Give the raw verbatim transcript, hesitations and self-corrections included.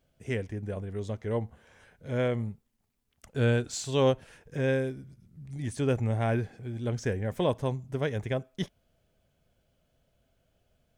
hele tiden det han driver og snakker om. Um, uh, så uh, viser jo denne her lanseringen i hvert fall, at han, det var en ting han ikke